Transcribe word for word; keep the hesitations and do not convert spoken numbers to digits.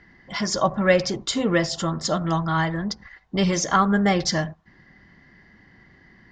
has operated two restaurants on Long Island near his alma mater.